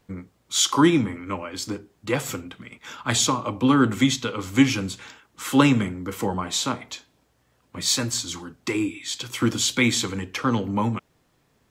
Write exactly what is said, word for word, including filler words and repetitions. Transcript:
screaming noise that deafened me. I saw a blurred vista of visions flaming before my sight. My senses were dazed through the space of an eternal moment.